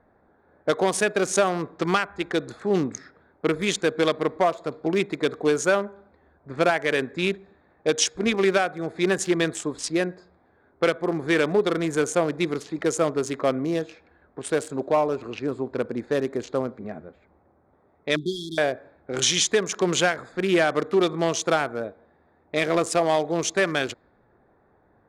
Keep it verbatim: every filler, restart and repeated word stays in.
A concentração temática de fundos prevista pela proposta política de coesão deverá garantir a disponibilidade de um financiamento suficiente para promover a modernização e diversificação das economias, processo no qual as regiões ultraperiféricas estão empenhadas. Embora registremos, como já referi, a abertura demonstrada em relação a alguns temas